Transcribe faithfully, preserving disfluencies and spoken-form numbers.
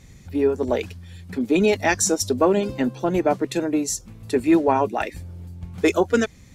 view of the lake, convenient access to boating, and plenty of opportunities to view wildlife. They open the